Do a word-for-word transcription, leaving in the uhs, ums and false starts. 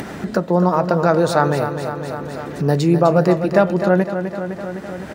તત્વોનો આતંક આવ્યો સામે. નજીવી બાબતે પિતા પુત્રને